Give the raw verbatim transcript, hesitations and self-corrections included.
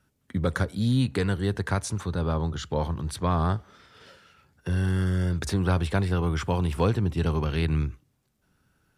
über K I-generierte Katzenfutterwerbung gesprochen. Und zwar, äh, beziehungsweise habe ich gar nicht darüber gesprochen, ich wollte mit dir darüber reden,